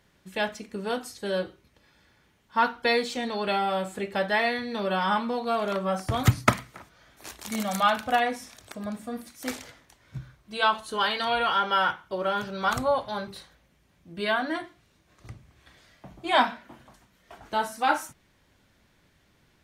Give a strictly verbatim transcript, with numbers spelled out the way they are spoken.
fertig gewürzt für Hackbällchen oder Frikadellen oder Hamburger oder was sonst. Die Normalpreis fünfundfünfzig. Die auch zu ein Euro, einmal Orangen Mango und Birne. Ja, das war's.